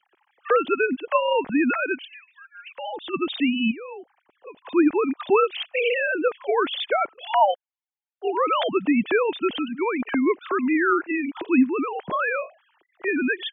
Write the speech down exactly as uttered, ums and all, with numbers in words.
President of the United States, also the C E O of Cleveland Cliffs, and of course Scott Wall. For all the details, this is going to premiere in Cleveland, Ohio in the next